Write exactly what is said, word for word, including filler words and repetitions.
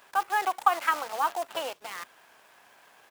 ก็เพื่อนทุกคนทำเหมือนว่ากูผิดน่ะ